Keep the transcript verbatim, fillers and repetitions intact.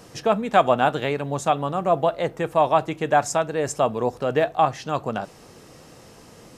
دانشگاه می‌تواند غیر مسلمانان را با اتفاقاتی که در صدر اسلام رخ داده آشنا کند.